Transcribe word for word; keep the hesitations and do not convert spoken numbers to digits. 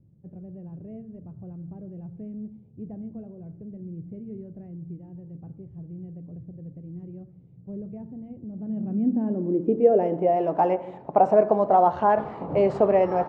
a través de la red, de bajo el amparo de la F E M y también con la colaboración del Ministerio y otras entidades de parques y jardines, de colegios de veterinarios, pues lo que hacen es nos dan herramientas a los municipios, las entidades locales, pues para saber cómo trabajar eh, sobre nuestra